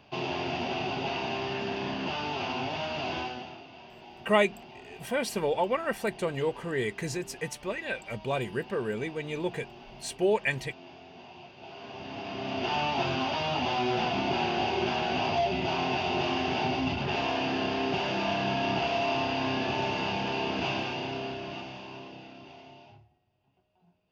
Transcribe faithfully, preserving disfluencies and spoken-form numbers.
Craig, first of all, I want to reflect on your career, because it's it's been a, a bloody ripper, really, when you look at sport and technology.